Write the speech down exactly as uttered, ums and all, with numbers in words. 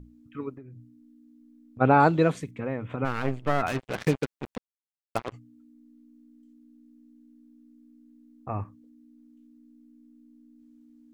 قلت له مدير. ما انا عندي نفس الكلام، فانا عايز بقى عايز اخد. اه.